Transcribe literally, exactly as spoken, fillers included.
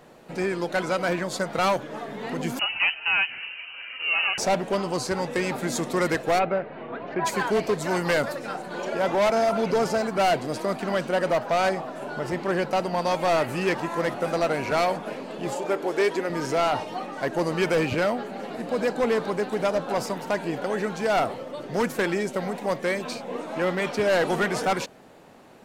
Localizado na região central, onde sabe quando você não tem infraestrutura adequada, você dificulta o desenvolvimento. E agora mudou essa realidade. Nós estamos aqui numa entrega da P A I, mas tem projetado uma nova via aqui conectando a Laranjal. Isso vai poder dinamizar a economia da região e poder acolher, poder cuidar da população que está aqui. Então hoje é um dia muito feliz, estamos muito contentes. Realmente é governo do estado.